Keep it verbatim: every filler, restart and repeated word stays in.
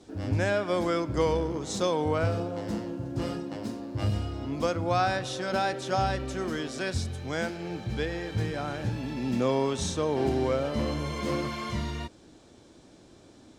never will go so well. But why should I try to resist when, baby, I know so well